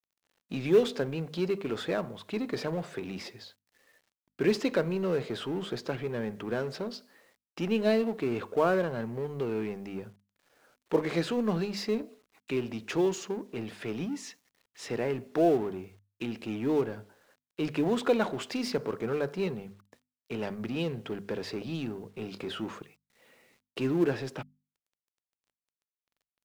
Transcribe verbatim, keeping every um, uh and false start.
Y Dios también quiere que lo seamos, quiere que seamos felices. Pero este camino de Jesús, estas bienaventuranzas, tienen algo que descuadran al mundo de hoy en día. Porque Jesús nos dice que el dichoso, el feliz, será el pobre, el que llora, el que busca la justicia porque no la tiene, el hambriento, el perseguido, el que sufre. Qué duras estas